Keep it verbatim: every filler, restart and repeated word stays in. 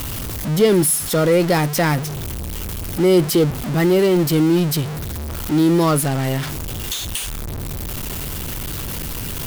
James chọrọ ịga Chad, na-eche banyere njem ije n'ime ọzara ya.